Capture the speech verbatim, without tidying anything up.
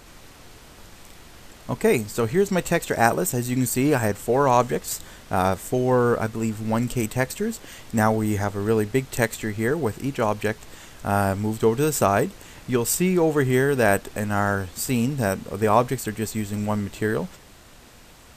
Okay, so here's my texture atlas. As you can see, I had four objects, uh, four, I believe, one K textures. Now we have a really big texture here with each object uh, moved over to the side. You'll see over here that in our scene that the objects are just using one material.